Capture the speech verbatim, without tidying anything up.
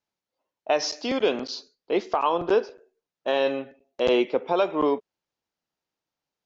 As students, they founded an a cappella group.